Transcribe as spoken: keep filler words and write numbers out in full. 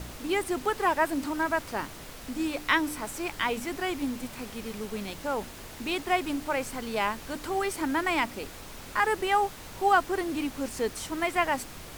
बेयो जोबोद रागा जोंथावना बाथ्रा दि आं सासे आइजो ड्राइभिं दिथागिरि लुबैनायखौ बे ड्राइभिं फरायसालिआ गोथौवै सान्ना नायाखै आरो बेयाव हौवा फोरोंगिरिफोरसो थिसन्नाय जागासिनो।